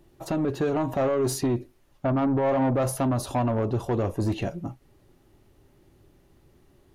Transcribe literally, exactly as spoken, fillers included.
رفتن به تهران فرا رسید و من بارمو بستم از خانواده خداحافظی کردم.